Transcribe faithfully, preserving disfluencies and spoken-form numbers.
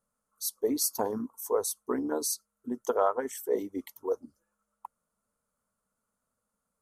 Space-Time for Springers literarisch verewigt worden.